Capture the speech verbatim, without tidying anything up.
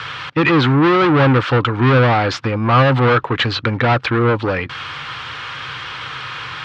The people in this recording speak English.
It is really wonderful to realize the amount of work which has been got through of late.